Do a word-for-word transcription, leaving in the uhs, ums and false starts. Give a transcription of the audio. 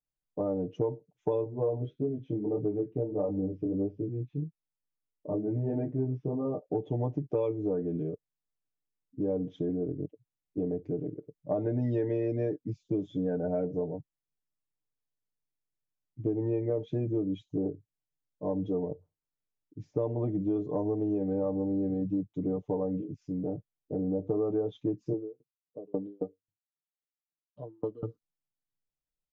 Yani çok fazla alıştığın için buna, bebekken de annen seni beslediği için annenin yemekleri sana otomatik daha güzel geliyor diğer şeylere göre, yemeklere göre. Annenin yemeğini istiyorsun yani her zaman. Benim yengem şey diyordu işte amcama. İstanbul'a gidiyoruz, anamın yemeği, anamın yemeği deyip duruyor falan gibisinden. Yani ne kadar yaş geçse de aranıyor. Anladı.